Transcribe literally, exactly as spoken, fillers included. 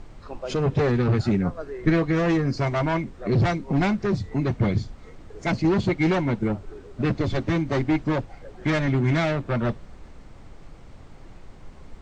son ustedes los vecinos. Creo que hoy en San Ramón es un antes, un después. Casi doce kilómetros de estos setenta y pico quedan iluminados con